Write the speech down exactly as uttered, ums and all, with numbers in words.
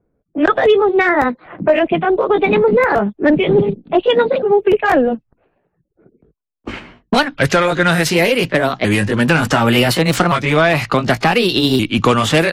no pedimos nada, pero es que tampoco tenemos nada, ¿me entiendes? Es que no sé cómo explicarlo. Bueno, esto es lo que nos decía Iris, pero evidentemente nuestra obligación informativa es contactar y, y, y conocer